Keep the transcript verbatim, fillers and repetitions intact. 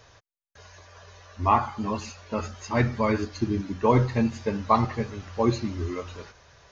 Magnos, das zeitweise zu den bedeutendsten Banken in Preußen gehörte.